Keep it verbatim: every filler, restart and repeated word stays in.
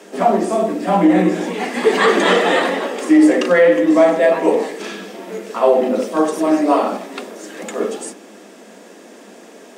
Tell me something, tell me anything. Steve said, Craig, if you write that book, I will be the first one in line to purchase it.